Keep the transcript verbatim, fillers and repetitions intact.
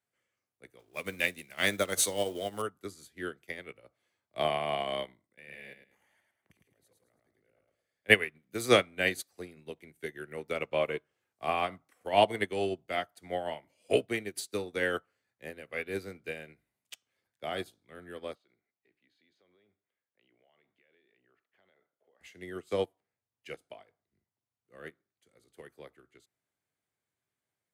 like eleven ninety-nine that I saw at Walmart. This is here in Canada. Um, and anyway, this is a nice, clean looking figure, no doubt about it. Uh, I'm probably gonna go back tomorrow. I'm hoping it's still there, and if it isn't, then guys, learn your lesson. If you see something and you want to get it, and you're kind of questioning yourself, just buy it. All right, as a toy collector, just